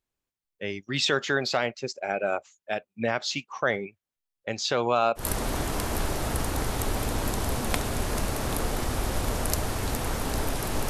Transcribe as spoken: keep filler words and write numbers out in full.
a researcher and scientist at uh, at Navsea Crane. And so uh,